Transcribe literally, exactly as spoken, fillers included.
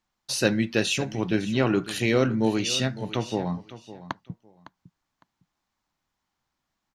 sa mutation pour devenir le créole mauricien contemporain.